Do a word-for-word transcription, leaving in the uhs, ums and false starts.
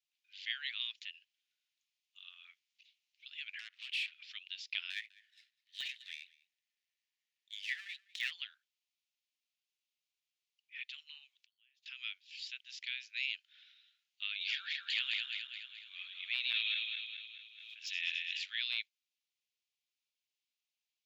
very often. Uh, really haven't heard much from this guy lately. Uri Geller. I don't know the last time I've said this guy's name. Uh, Uri Geller. Uh, you may know, it's an Israeli